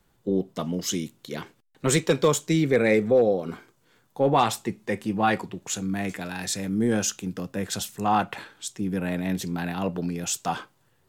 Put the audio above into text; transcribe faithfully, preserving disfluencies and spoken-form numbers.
uutta musiikkia. No sitten tuo Stevie Ray Vaughan kovasti teki vaikutuksen meikäläiseen myöskin tuo Texas Flood, Stevie Rayn ensimmäinen albumi, josta